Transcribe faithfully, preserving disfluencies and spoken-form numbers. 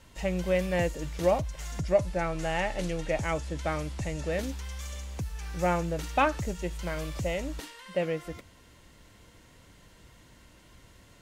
Penguin, there's a drop. Drop down there and you'll get Out of Bounds Penguin. Round the back of this mountain, there is a